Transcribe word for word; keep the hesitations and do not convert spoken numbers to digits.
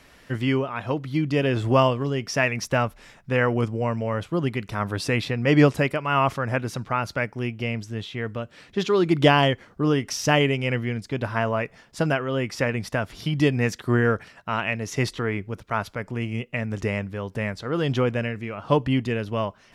review. I hope you did as well. Really exciting stuff there with Warren Morris. Really good conversation. Maybe he'll take up my offer and head to some Prospect League games this year, but just a really good guy, really exciting interview, and it's good to highlight some of that really exciting stuff he did in his career uh, and his history with the Prospect League and the Danville Dance. So I really enjoyed that interview. I hope you did as well.